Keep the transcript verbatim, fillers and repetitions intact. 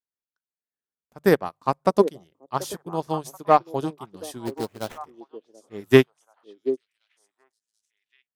例えば、買ったときに圧縮の損失が補助金の収益を減らして、えー税金